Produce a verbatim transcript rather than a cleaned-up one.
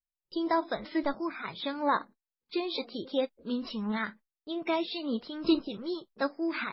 听到粉丝的呼喊声了，真是体贴民情啊！应该是你听见锦觅的呼喊，